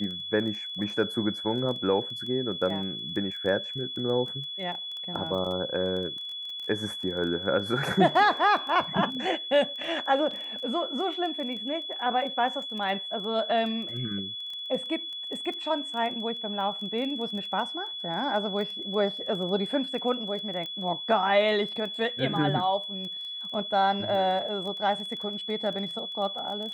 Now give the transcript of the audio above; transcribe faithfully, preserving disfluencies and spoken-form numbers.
wenn ich mich dazu gezwungen habe, laufen zu gehen und dann ja. bin ich fertig mit dem Laufen. Ja, genau. Aber äh, es ist die Hölle. Also, also so, so schlimm finde ich es nicht, aber ich weiß, was du meinst. Also ähm, mhm. es gibt es gibt schon Zeiten, wo ich beim Laufen bin, wo es mir Spaß macht, ja. Also wo ich, wo ich, also so die fünf Sekunden, wo ich mir denke, boah, geil, ich könnte für immer laufen. Und dann äh, so dreißig Sekunden später bin ich so, oh Gott, alles